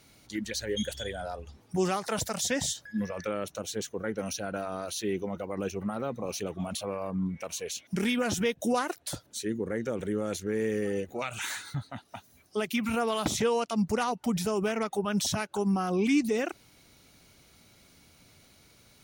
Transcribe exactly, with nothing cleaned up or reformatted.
Jeep ja sabíem que estaria a dalt. Vosaltres tercers? Nosaltres tercers, correcte. No sé ara sí com ha acabat la jornada, però sí la començàvem tercers. Ribes ve quart? Sí, correcte, el Ribes ve quart. L'equip revelació temporal Puigdàlber va començar com a líder.